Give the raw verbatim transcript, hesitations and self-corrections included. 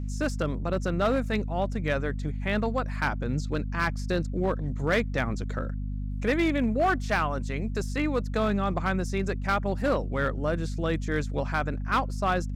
system, but it's another thing altogether to handle what happens when accidents or breakdowns occur. It can be even more challenging to see what's going on behind the scenes at Capitol Hill, where legislatures will have an outsized